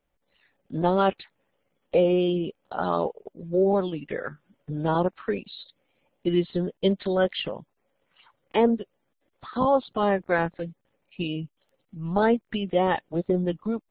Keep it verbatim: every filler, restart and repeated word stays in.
not a uh, war leader, not a priest. It is an intellectual. And Paul's biography might be that within the group